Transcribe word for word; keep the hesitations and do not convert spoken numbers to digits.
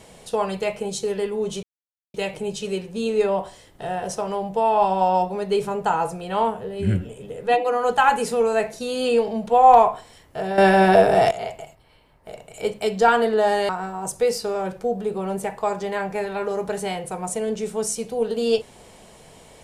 suono, i tecnici delle luci, i tecnici del video eh, sono un po' come dei fantasmi, no? Le, mm. le, vengono notati solo da chi un po' eh, è, è, è già nel... spesso il pubblico non si accorge neanche della loro presenza, ma se non ci fossi tu lì